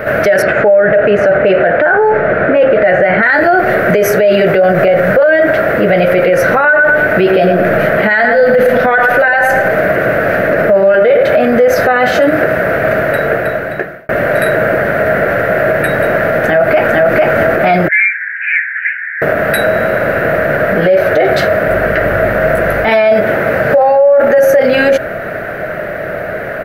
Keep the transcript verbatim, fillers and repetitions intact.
Just fold a piece of paper towel, make it as a handle. This way you don't get burnt. Even if it is hot, we can handle the hot flask. Hold it in this fashion. Okay, okay. And lift it and pour the solution.